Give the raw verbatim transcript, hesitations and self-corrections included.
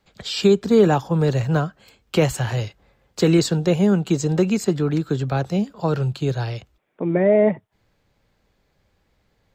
क्षेत्रीय इलाकों में रहना कैसा है? चलिए सुनते हैं उनकी जिंदगी से जुड़ी कुछ बातें और उनकी राय। तो मैं